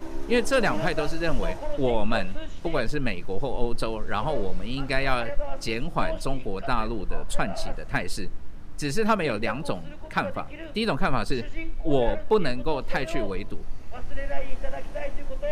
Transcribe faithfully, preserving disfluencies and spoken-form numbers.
因为这两派都是认为我们不管是美国或欧洲，然后我们应该要减缓中国大陆的窜起的态势。只是他们有两种看法，第一种看法是我不能够太去围堵，